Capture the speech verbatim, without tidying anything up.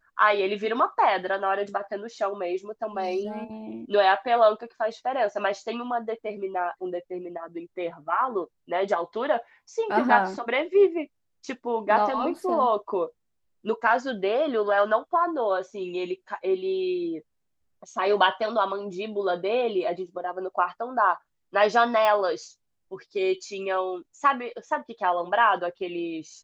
aí ele vira uma pedra na hora de bater no chão mesmo também. Gente. Não é a pelanca que faz diferença, mas tem uma determina, um determinado intervalo, né, de altura, sim, que uhum. o gato sobrevive. Tipo, o gato Nossa. é muito louco. No caso dele, o Léo não planou, assim, ele, ele saiu batendo a mandíbula dele, a gente morava no quarto andar, nas janelas, porque tinham, sabe, sabe o que é alambrado? Aqueles